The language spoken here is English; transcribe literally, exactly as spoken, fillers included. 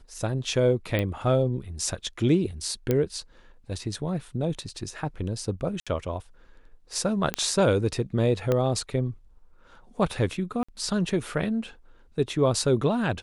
Sancho came home in such glee and spirits that his wife noticed his happiness a bow shot off, so much so that it made her ask him, "What have you got, Sancho friend, that you are so glad?"